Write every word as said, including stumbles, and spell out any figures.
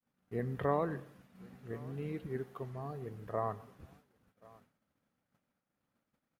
என்றாள். "வெந்நீர் இருக்குமா" என்றான்.